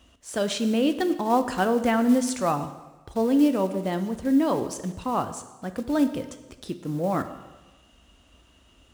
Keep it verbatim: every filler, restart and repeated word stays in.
So she made them all cuddle down in the straw, pulling it over them with her nose and paws like a blanket to keep them warm.